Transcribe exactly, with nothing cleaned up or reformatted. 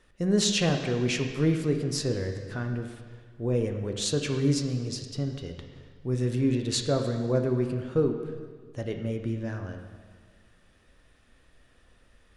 In this chapter, we shall briefly consider the kind of way in which such reasoning is attempted, with a view to discovering whether we can hope that it may be valid.